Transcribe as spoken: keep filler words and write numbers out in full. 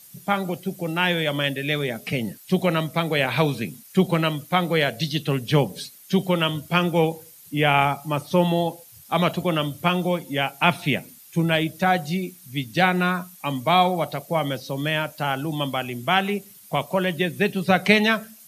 Mpango tuko nayo ya maendeleo ya Kenya. Tuko na mpango ya housing, tuko na mpango ya digital jobs, tuko na mpango ya masomo ama tuko na mpango ya afya. Tunahitaji vijana ambao watakuwa wamesomea taaluma mbalimbali kwa colleges zetu za Kenya